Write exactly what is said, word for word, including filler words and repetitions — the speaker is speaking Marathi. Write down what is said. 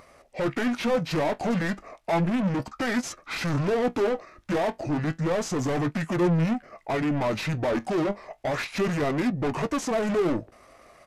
हॉटेलच्या ज्या खोलीत आम्ही नुकतेच शिरलो होतो त्या खोलीतल्या सजावटीकडे मी आणि माझी बायको आश्चर्याने बघतच राहिलो.